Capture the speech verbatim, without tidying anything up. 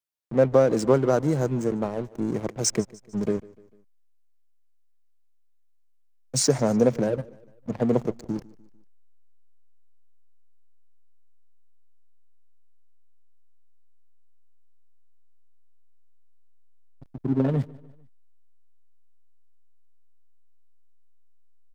احتمال بقى الاسبوع اللي بعديه هنزل مع عيلتي، هروح اسكندريه. بس احنا عندنا في العيله بنحب نخرج كتير. يعني